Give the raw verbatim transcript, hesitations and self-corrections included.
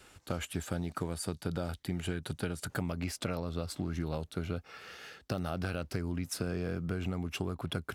tá Štefánikova sa teda tým, že je to teraz taká magistrála, zaslúžila o to, že tá nádhera tej ulice je bežnému človeku tak